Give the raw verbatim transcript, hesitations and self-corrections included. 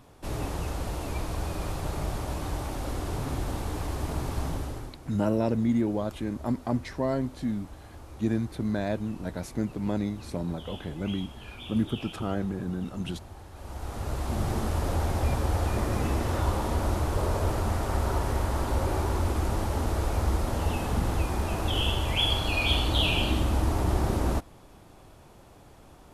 Not a lot of media watching. I'm I'm trying to get into Madden. Like I spent the money, so I'm like, okay, let me let me put the time in, and I'm just.